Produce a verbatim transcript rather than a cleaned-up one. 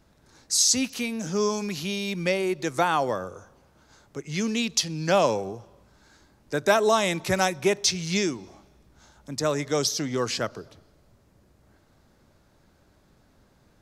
seeking whom he may devour. But you need to know that that lion cannot get to you until he goes through your shepherd.